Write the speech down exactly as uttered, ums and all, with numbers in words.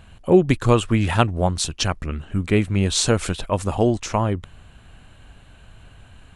Oh, because we had once a chaplain who gave me a surfeit of the whole tribe.